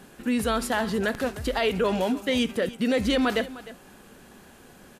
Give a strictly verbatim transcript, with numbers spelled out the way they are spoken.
prise en charge nag ci ay doomam te it dina jéem a def